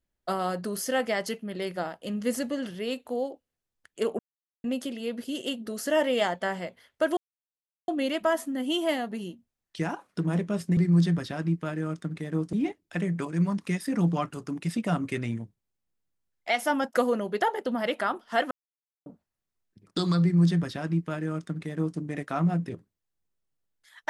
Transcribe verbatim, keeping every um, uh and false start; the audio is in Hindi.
अ, दूसरा गैजेट मिलेगा। इनविजिबल रे को ए- उड़ने के लिए भी एक दूसरा रे आता है, पर वो वो मेरे पास नहीं है अभी। क्या तुम्हारे पास नहीं भी मुझे बचा नहीं पा रहे हो और तुम कह रहे हो तो ये? अरे डोरेमोन, कैसे रोबोट हो तुम, किसी काम के नहीं हो। ऐसा मत कहो नोबिता, मैं तुम्हारे काम हर वक्त। तुम अभी मुझे बचा नहीं पा रहे हो और तुम कह रहे हो तुम मेरे काम आते हो।